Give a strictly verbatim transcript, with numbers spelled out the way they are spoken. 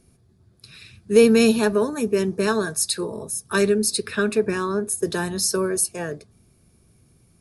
They may have only been balance tools, items to counterbalance the dinosaur's head.